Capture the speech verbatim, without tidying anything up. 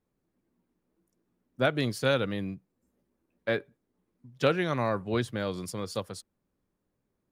That being said, I mean, at, judging on our voicemails and some of the stuff,